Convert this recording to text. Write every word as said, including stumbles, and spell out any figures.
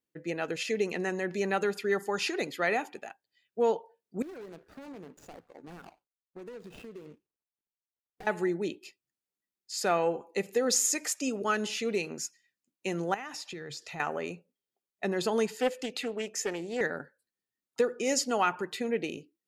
there'd be another shooting, and then there'd be another three or four shootings right after that. Well, we're in a permanent cycle now where there's a shooting every week. So if there were sixty-one shootings in last year's tally, and there's only fifty-two weeks in a year, there is no opportunity